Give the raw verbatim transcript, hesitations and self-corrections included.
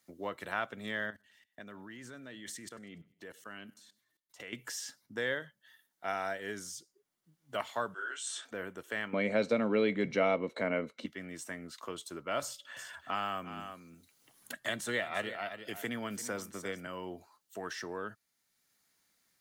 what could happen here. And the reason that you see so many different takes there uh, is the Harbors, the, the family, has done a really good job of kind of keeping these things close to the vest. Um, um, and so, yeah, I, I, if anyone says that they know for sure,